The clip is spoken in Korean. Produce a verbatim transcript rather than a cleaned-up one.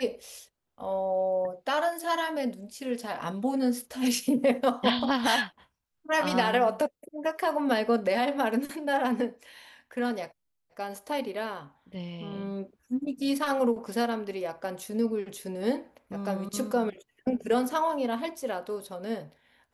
어, 다른 사람의 눈치를 잘 안 보는 스타일이네요. 사람이 나를 아, 어떻게 생각하건 말건 내 할 말은 한다라는 그런 약간 스타일이라, 네. 음, 분위기상으로 그 사람들이 약간 주눅을 주는, 약간 위축감을 음, 주는 그런 상황이라 할지라도 저는